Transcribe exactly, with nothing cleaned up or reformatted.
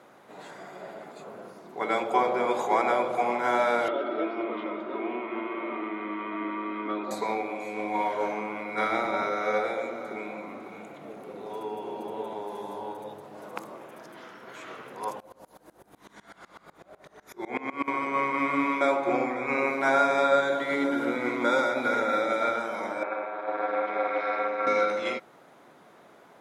ولقد خلقناكم ثم صورناكم ثم قلنا للملائكة